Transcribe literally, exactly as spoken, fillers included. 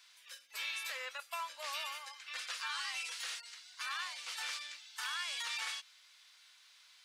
Triste me pongo. Ay, ay, ay.